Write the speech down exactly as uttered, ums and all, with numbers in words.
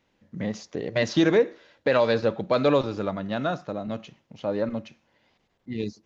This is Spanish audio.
me, este, me sirve, pero desde ocupándolos desde la mañana hasta la noche, o sea, día noche. Y es,